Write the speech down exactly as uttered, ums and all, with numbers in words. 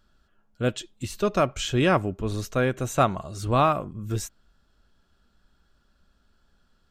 Lecz istota przejawu pozostaje ta sama. Zła występuje